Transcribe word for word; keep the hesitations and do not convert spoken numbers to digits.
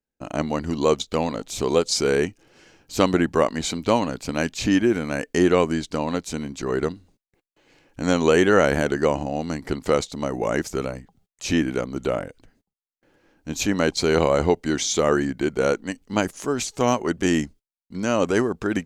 I'm one who loves donuts. So let's say somebody brought me some donuts, and I cheated, and I ate all these donuts and enjoyed them. And then later I had to go home and confess to my wife that I cheated on the diet. And she might say, oh, I hope you're sorry you did that. My first thought would be, no, they were pretty